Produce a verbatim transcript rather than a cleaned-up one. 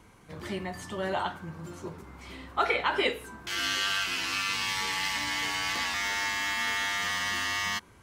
Premenstruelle Atmung und so. Okay, ab geht's!